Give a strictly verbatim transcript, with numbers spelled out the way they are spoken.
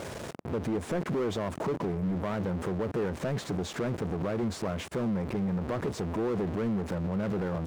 But the effect wears off quickly and you buy them for what they are thanks to the strength of the writing slash filmmaking and the buckets of gore they bring with them whenever they're on